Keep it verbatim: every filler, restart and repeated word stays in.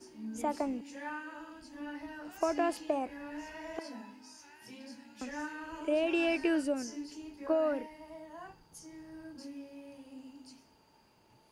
Second, photosphere. Radiative zone. Core.